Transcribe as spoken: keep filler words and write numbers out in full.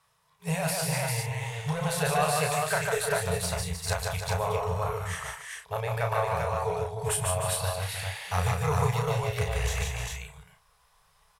Jasně, budeme se hlásit každé stanici, zakývkovala Lukáš. Maminka malinka okolo, usmála se a vyprovodila mě ke dveřím.